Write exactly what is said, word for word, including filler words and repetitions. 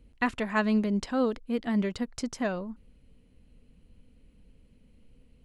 After having been towed, it undertook to tow.